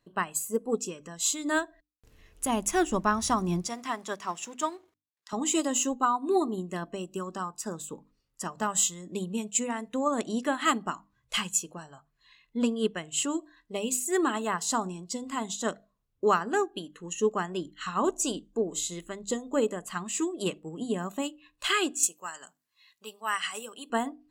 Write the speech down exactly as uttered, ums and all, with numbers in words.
百思不解的是呢，在《厕所帮少年侦探》这套书中，同学的书包莫名的被丢到厕所，找到时里面居然多了一个汉堡，太奇怪了。另一本书《雷斯玛雅少年侦探社》瓦勒比图书馆里好几部十分珍贵的藏书也不翼而飞，太奇怪了。另外还有一本